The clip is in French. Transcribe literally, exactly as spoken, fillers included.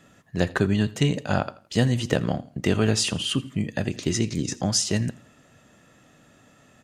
La communauté a, bien évidemment, des relations soutenues avec les églises anciennes.